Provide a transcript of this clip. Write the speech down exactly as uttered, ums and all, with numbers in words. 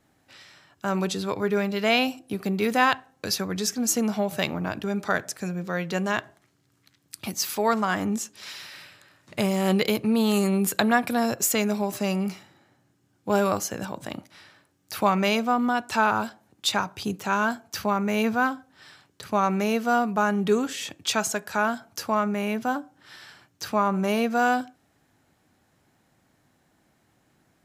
um, which is what we're doing today. You can do that. So we're just going to sing the whole thing. We're not doing parts because we've already done that. It's four lines. And it means, I'm not going to say the whole thing. Well, I will say the whole thing. Twameva mata chapita twameva. Twameva bandush chasaka twameva. Twameva